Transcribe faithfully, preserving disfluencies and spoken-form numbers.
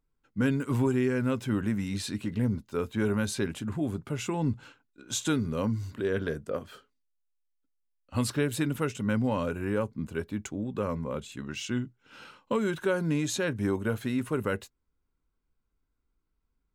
Men hvor jeg naturligvis ikke glemte at gjøre meg selv til hovedperson, stundom ble jeg ledd av. Han skrev sine første memoarer i atten trettito da han var tjuesju, og utga en ny selvbiografi for hvert